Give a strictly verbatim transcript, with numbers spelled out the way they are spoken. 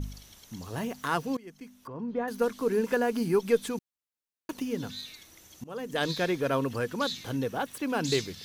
मलाई आफू यति कम ब्याज दरको ऋणका लागि योग्य छु थिएन। मलाई जानकारी गराउनु भएकोमा धन्यवाद श्रीमान डेभिड।